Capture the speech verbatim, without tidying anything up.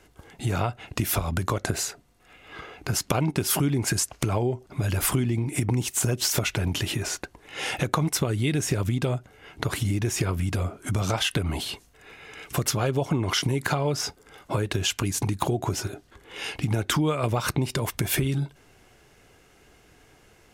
Ja, die Farbe Gottes. Das Band des Frühlings ist blau, weil der Frühling eben nicht selbstverständlich ist. Er kommt zwar jedes Jahr wieder, doch jedes Jahr wieder überrascht er mich. Vor zwei Wochen noch Schneechaos, heute sprießen die Krokusse. Die Natur erwacht nicht auf Befehl.